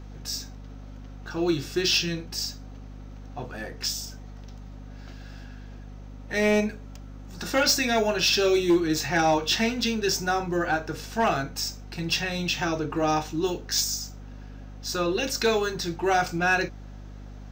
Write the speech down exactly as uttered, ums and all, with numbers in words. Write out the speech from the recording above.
coefficient of x. And the first thing I want to show you is how changing this number at the front can change how the graph looks. So let's go into Graphmatic.